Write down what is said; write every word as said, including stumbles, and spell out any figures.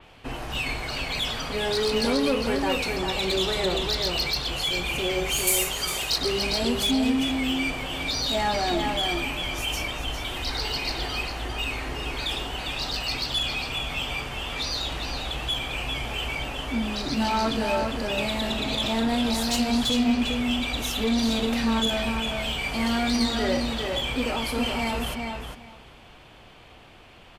There is no reproduction in the will. This is relating balance. Now the, the airline is changing, it's illuminated color, and it also has